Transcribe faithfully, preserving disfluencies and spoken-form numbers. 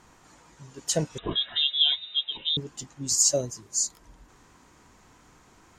The temperature is degrees Celsius.